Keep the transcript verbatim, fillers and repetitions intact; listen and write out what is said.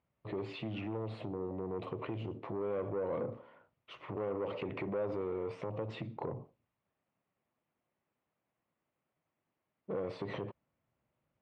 que si je lance mon, mon entreprise, je pourrais avoir, euh, je pourrais avoir quelques bases euh, sympathiques, quoi. Euh, secret